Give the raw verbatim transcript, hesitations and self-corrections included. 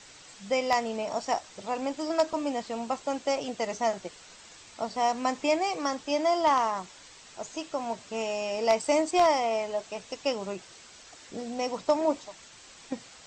del anime. O sea, realmente es una combinación bastante interesante. O sea, mantiene, mantiene la, así como que la esencia de lo que es Kekegurui. Me gustó mucho.